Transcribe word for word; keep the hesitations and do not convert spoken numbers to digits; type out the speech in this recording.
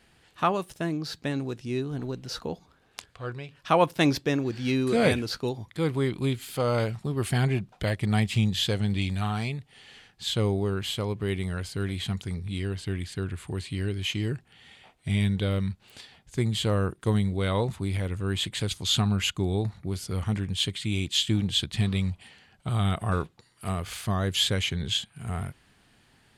How have things been with you and with the school? Pardon me? How have things been with you Good. and the school? Good. We, we've uh, we were founded back in nineteen seventy-nine, so we're celebrating our thirty-something year, thirty-third or fourth year this year, and um, things are going well. We had a very successful summer school with one hundred sixty-eight students attending uh, our uh, five sessions uh